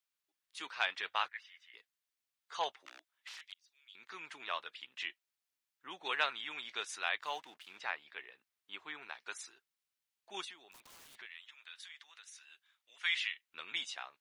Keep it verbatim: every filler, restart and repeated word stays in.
就看这八个细节。靠谱是比聪明更重要的品质。如果让你用一个词来高度评价一个人，你会用哪个词？过去我们一个人用的最多的词，无非是能力强、